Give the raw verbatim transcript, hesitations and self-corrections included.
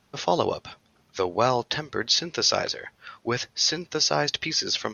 The follow-up, "The Well-Tempered Synthesizer", with synthesized pieces from